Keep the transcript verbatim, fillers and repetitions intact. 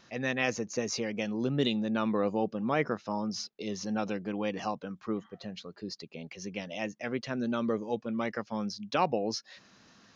And then as it says here, again, limiting the number of open microphones is another good way to help improve potential acoustic gain. Because again, as every time the number of open microphones doubles,